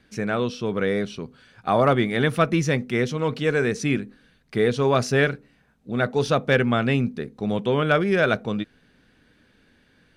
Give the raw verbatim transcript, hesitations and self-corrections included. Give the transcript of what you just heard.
Senado sobre eso. Ahora bien, él enfatiza en que eso no quiere decir que eso va a ser una cosa permanente. Como todo en la vida, las condiciones